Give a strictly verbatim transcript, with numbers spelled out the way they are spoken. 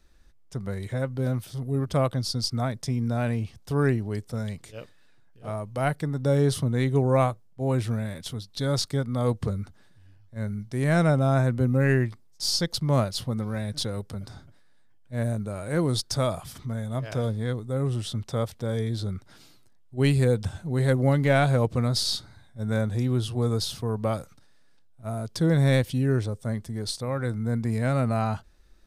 to be. Have been. We were talking since nineteen ninety-three, we think. Yep. yep. Uh, back in the days when Eagle Rock Boys Ranch was just getting open, and Deanna and I had been married six months when the ranch opened, and uh, it was tough, man. I'm yeah. telling you, it, those were some tough days, and we had we had one guy helping us, and then he was with us for about uh, two and a half years, I think, to get started, and then Deanna and I